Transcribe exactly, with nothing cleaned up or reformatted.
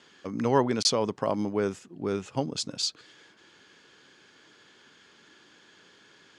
nor are we going to solve the problem with, with homelessness.